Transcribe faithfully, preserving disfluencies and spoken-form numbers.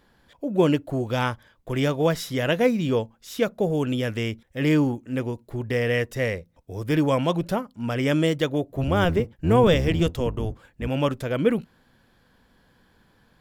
Ũguo nĩ kuuga kũrĩa gwaciaraga irio cia kũhũnia thĩ rĩu nĩ gũkunderete. Ũhũthĩri wa maguta marĩa menjagwo kuma thĩ no weherio tondũ nĩmo marutaga mĩrukĩ